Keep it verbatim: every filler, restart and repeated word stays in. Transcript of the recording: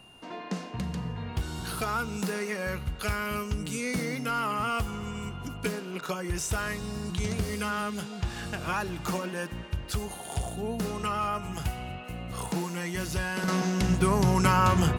خنده غمگینم، پلکای سنگینم، الکل تو خونم، خونه زندونم.